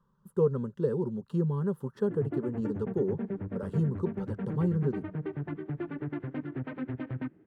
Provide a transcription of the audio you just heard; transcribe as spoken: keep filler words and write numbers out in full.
டோர்னமெண்ட்ல ஒரு முக்கியமான food shot அடிக்க வேண்டியிருந்தப்போ ரஹீமுக்கு பதட்டமா இருந்தது.